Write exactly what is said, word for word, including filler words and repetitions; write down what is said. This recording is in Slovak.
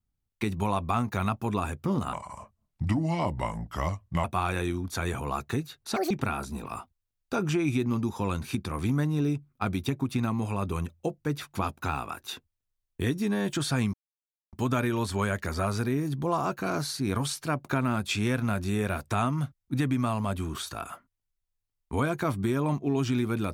Keď bola banka na podlahe plná, druhá banka, napájajúca jeho lakeť, sa vyprázdnila. Takže ich jednoducho len chytro vymenili, aby tekutina mohla doň opäť vkvapkávať. Jediné, čo sa im podarilo z vojaka zazrieť, bola akási roztrapkaná čierna diera tam, kde by mal mať ústa. Vojaka v bielom uložili vedľa